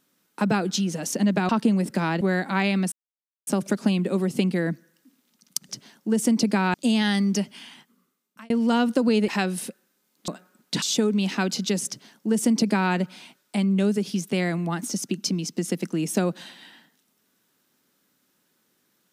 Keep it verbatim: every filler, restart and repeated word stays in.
about Jesus and about talking with God, where I am a self-proclaimed overthinker. Listen to God. And I love the way that have showed me how to just listen to God and know that he's there and wants to speak to me specifically. So